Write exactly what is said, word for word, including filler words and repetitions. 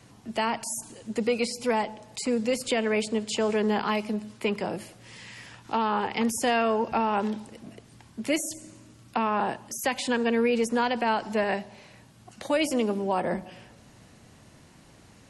That's the biggest threat to this generation of children that I can think of. Uh, and so um, this uh, section I'm going to read is not about the poisoning of water,